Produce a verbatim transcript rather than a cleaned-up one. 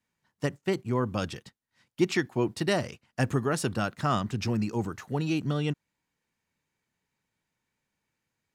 that fit your budget. Get your quote today at Progressive dot com to join the over twenty-eight million.